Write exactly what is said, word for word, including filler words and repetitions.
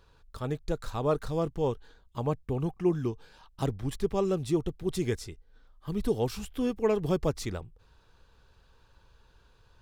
খানিকটা খাবার খাওয়ার পর আমার টনক নড়ল আর বুঝতে পারলাম যে ওটা পচে গেছে। আমি তো অসুস্থ হয়ে পড়ার ভয় পাচ্ছিলাম।